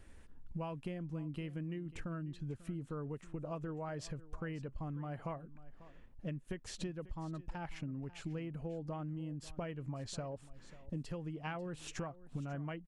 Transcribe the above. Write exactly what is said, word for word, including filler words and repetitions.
while gambling gave a new turn to the fever which would otherwise have preyed upon my heart, and fixed it upon a passion which laid hold on me in spite of myself, until the hour struck when I might